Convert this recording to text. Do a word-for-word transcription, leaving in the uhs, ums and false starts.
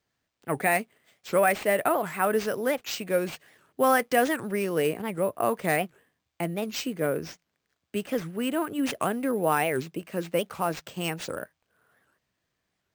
Okay? So I said, "Oh, how does it lick?" She goes, "Well, it doesn't really." And I go, "Okay." And then she goes, "Because we don't use underwires because they cause cancer."